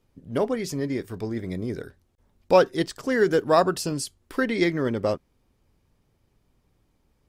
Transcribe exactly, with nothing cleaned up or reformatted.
nobody's an idiot for believing in either. But it's clear that Robertson's pretty ignorant about